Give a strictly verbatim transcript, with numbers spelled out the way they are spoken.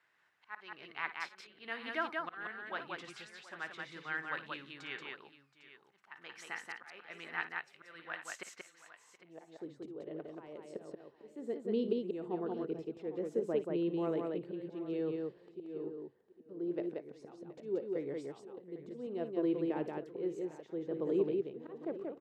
having an activity. You know, you don't learn what you just do so much as you learn what you do. If that makes sense, right? I mean, that, that's really what sticks. And you actually do it and apply it. So this isn't me giving you homework like a teacher. This is like me more like encouraging you to believe it for yourself. Do it for yourself. The doing of believing God's word is actually the believing.